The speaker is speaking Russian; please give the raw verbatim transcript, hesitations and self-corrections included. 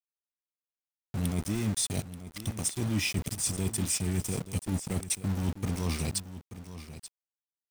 Мы надеемся, что последующие председатели Совета такую практику будут продолжать.